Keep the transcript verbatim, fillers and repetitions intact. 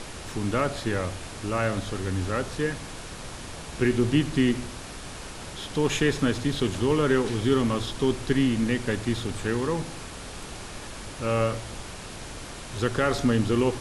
fundacija Lions organizacije pridobiti sto šestnajst tisoč dolarjev oziroma sto tri nekaj tisoč evrov, za kar smo jim zelo